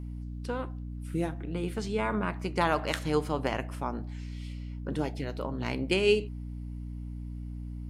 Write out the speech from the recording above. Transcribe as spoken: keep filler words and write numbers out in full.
Ja. levensjaar maakte ik daar ook echt heel veel werk van. Want toen had je dat online date.